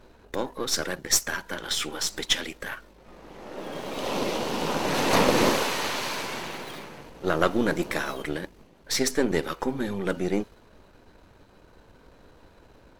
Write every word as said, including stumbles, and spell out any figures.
poco sarebbe stata la sua specialità. La laguna di Caorle si estendeva come un labirinto